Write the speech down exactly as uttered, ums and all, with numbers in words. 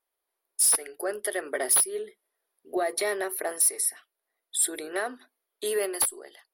Se encuentra en Brasil, Guayana Francesa, Surinam y Venezuela.